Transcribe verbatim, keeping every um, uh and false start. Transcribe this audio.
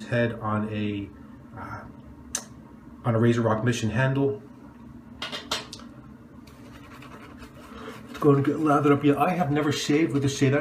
head on a uh, on a Razor Rock Mission handle. Going to get lathered up. Yeah, I have never shaved with a shade.